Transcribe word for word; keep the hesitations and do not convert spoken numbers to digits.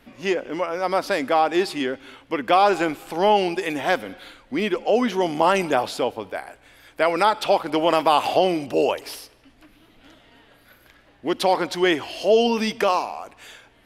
here. I'm not saying God is here, but God is enthroned in heaven. We need to always remind ourselves of that, that we're not talking to one of our homeboys. We're talking to a holy God